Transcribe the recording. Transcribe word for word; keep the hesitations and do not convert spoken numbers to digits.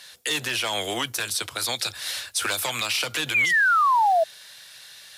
est déjà en route. Elle se présente sous la forme d'un chapelet de mi